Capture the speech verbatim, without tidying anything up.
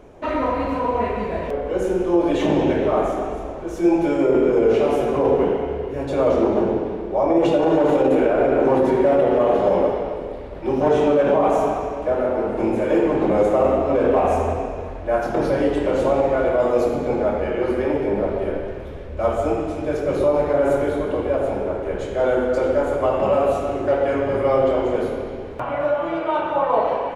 Sunt douăzeci și unu de case, sunt șase probe, e același lucru. Oamenii ăștia nu vor să înțeleagă, nu vor strica total zona. Nu vor și nu le pasă. Chiar dacă înțeleg lucrul ăsta, nu le pasă. Le-ați spus aici persoane care v-ați născut în cartier. Eu sunt venit în cartier. Dar sunt, sunteți persoane care ați crescut o viață în cartier și care încercați să vă apărați în cartierul pe Vlad Ceaușescu.